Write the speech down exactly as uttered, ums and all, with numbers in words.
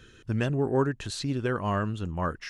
The men were ordered to see to their arms and march.